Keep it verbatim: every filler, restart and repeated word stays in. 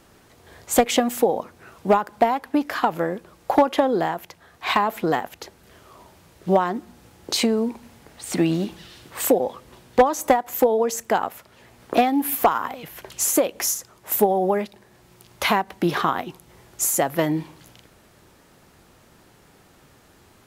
Section four. Rock back, recover, quarter left, half left. One, two, three, four. Ball step, forward scuff. And five, six, forward, tap behind. Seven,